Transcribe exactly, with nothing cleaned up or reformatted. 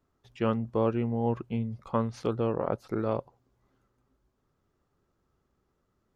John Barrymore in Counselor at Law.